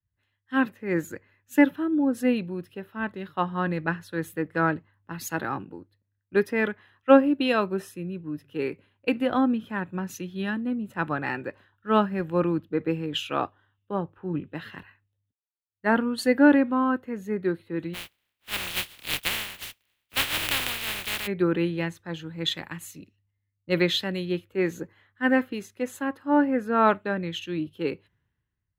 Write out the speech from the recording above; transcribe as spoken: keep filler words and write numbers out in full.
هر تز صرفاً موضعی بود که فردی خواهان بحث و استدلال بر سر آن بود. لوتر راهبی آگوستینی بود که ادعا می‌کرد مسیحیان نمی‌توانند راه ورود به بهشت را با پول بخرند. در روزگار ما تز دکتری دوره‌ای از پژوهش اصیل. نوشتن یک تز هدفی است که صدها هزار دانشجویی که